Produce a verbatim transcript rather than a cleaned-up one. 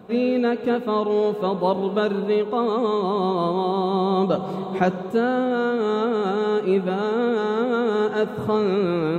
الذين كفروا فضرب الرقاب حتى إذا أثخنتم